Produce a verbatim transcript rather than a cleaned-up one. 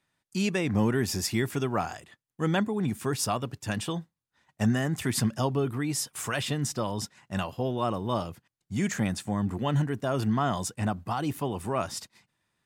eBay Motors is here for the ride. Remember when you first saw the potential? And then through some elbow grease, fresh installs, and a whole lot of love, you transformed one hundred thousand miles and a body full of rust